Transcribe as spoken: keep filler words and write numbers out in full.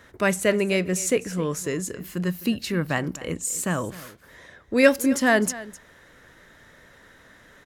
by sending over six horses for the feature event itself. We often turned